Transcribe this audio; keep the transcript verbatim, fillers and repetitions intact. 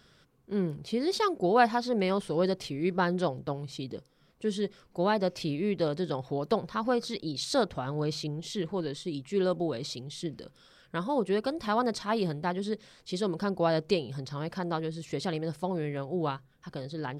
嗯，其实像国外它是没有所谓的体育班这种东西的，就是国外的体育的这种活动它会是以社团为形式或者是以俱乐部为形式的。然后我觉得跟台湾的差异很大，就是其实我们看国外的电影很常会看到就是学校里面的风云人物啊，他可能是篮